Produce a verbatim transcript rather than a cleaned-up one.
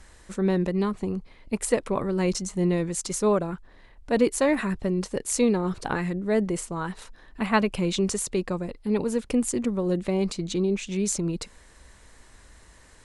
remembered nothing except what related to the nervous disorder, but it so happened that soon after I had read this life, I had occasion to speak of it, and it was of considerable advantage in introducing me to